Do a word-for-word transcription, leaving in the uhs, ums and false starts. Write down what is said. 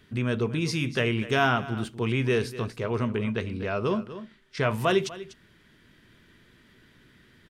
αντιμετωπίσει τα υλικά από τους πολίτες των διακόσιες πενήντα χιλιάδων και να βάλει